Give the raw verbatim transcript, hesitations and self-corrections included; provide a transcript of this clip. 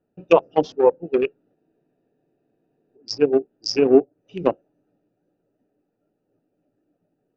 Victor François Bourré, zéro zéro qui va.